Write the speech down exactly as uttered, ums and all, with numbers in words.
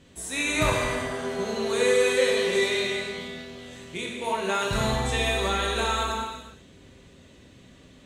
Sio con él y por la noche